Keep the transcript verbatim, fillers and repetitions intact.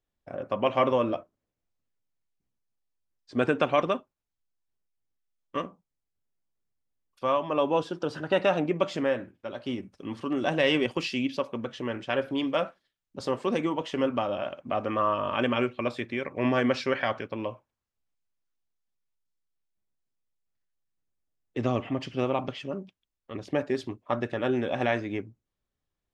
يعني طب ما الحوار ده ولا لا؟ سمعت انت الحوار ده؟ ها؟ فهم لو باعوا سيلتر، بس احنا كده كده هنجيب باك شمال ده الاكيد. المفروض ان الاهلي هيبقى يخش يجيب صفقه باك شمال، مش عارف مين بقى. بس المفروض هيجيبوا باك شمال بعد بعد ما علي معلول خلاص يطير، وهم هيمشوا يحيى عطية الله. ايه ده، هو محمد شكري ده بيلعب باك شمال؟ انا سمعت اسمه، حد كان قال ان الاهلي عايز يجيبه.